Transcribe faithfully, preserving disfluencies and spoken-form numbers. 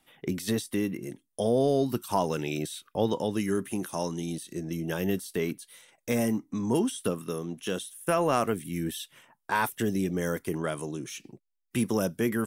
existed in all the colonies, all the, all the European colonies in the United States, and most of them just fell out of use after the American Revolution. People had bigger